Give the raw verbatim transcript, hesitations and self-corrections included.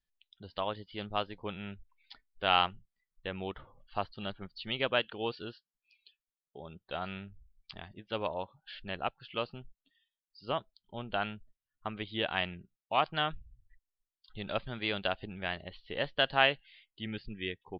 Das dauert jetzt hier ein paar Sekunden, da der Mode fast hundertfünfzig Megabyte groß ist. Und dann ja, ist es aber auch schnell abgeschlossen. So, und dann haben wir hier einen Ordner, den öffnen wir und da finden wir eine S C S-Datei. Die müssen wir kopieren.